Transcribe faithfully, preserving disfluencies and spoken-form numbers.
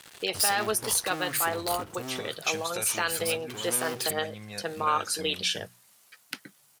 The affair was discovered by Lord Wictred, a long-standing dissenter to Mark's leadership.